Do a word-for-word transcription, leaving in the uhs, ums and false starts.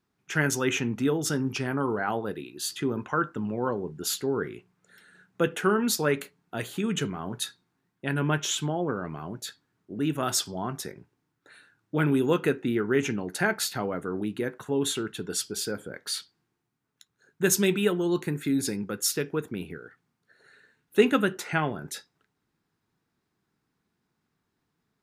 translation deals in generalities to impart the moral of the story. But terms like a huge amount and a much smaller amount leave us wanting. When we look at the original text, however, we get closer to the specifics. This may be a little confusing, but stick with me here. Think of a talent